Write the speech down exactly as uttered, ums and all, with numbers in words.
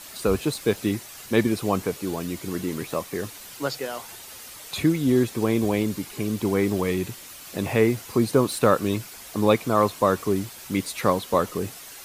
So it's just fifty. Maybe this one fifty-one. You can redeem yourself here. Let's go. Two years Dwayne Wayne became Dwayne Wade. And hey, please don't start me. I'm like Gnarls Barkley meets Charles Barkley.